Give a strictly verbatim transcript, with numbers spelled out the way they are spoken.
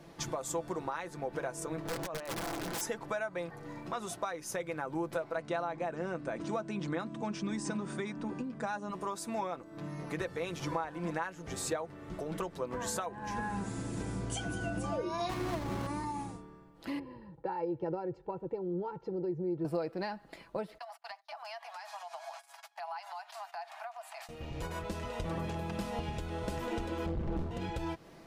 Passou por mais uma operação em Porto Alegre e se recupera bem, mas os pais seguem na luta para que ela garanta que o atendimento continue sendo feito em casa no próximo ano, o que depende de uma liminar judicial contra o plano de saúde. Tá aí, que adoro te possa ter um ótimo dois mil e dezoito, né? Hoje ficamos por aqui, amanhã tem mais Jornal do Almoço. Até lá e uma ótima tarde para você.